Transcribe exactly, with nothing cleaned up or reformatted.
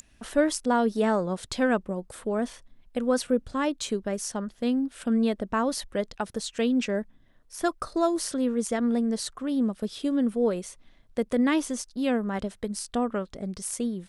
A first loud yell of terror broke forth. It was replied to by something from near the bowsprit of the stranger, so closely resembling the scream of a human voice that the nicest ear might have been startled and deceived.